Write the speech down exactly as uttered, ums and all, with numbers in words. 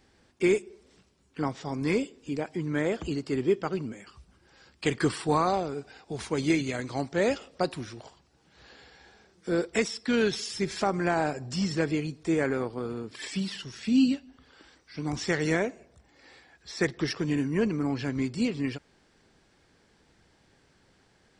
Et l'enfant né, il a une mère, il est élevé par une mère. Quelquefois, euh, au foyer, il y a un grand-père, pas toujours. Euh, est-ce que ces femmes-là disent la vérité à leur euh, fils ou fille? Je n'en sais rien. Celles que je connais le mieux ne me l'ont jamais dit.